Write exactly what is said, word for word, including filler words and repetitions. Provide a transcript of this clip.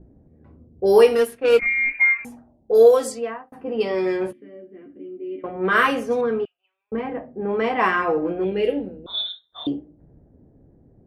Oi, meus queridos! Hoje as crianças aprenderam mais um amiguinho numeral, o número vinte.